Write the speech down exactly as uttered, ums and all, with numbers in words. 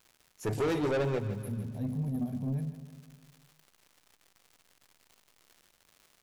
Se puede llevar en el... ¿Hay cómo llamar con él?